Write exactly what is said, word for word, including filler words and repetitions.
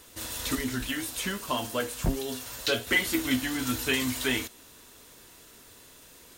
to introduce two complex tools that basically do the same thing.